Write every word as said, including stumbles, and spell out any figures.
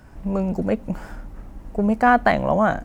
มึงกูไม่กูไม่กล้าแต่งแล้วอ่ะ